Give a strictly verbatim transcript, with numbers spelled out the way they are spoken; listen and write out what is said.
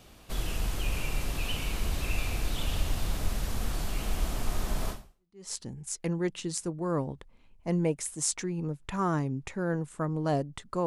Distance enriches the world and makes the stream of time turn from lead to gold.